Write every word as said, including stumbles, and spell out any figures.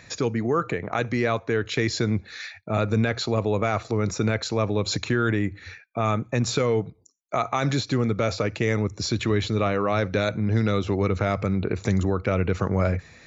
still be working. I'd be out there chasing uh, the next level of affluence, the next level of security. Um, and so uh, I'm just doing the best I can with the situation that I arrived at. And who knows what would have happened if things worked out a different way.